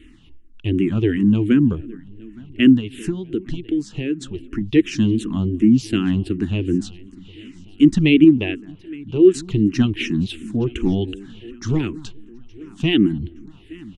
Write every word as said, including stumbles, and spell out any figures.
and the other in November. And they filled the people's heads with predictions on these signs of the heavens, intimating that those conjunctions foretold drought, famine,